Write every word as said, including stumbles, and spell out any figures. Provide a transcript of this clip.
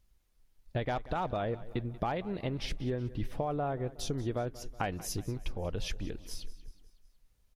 Er gab dabei in beiden Endspielen die Vorlage zum jeweils einzigen Tor des Spiels.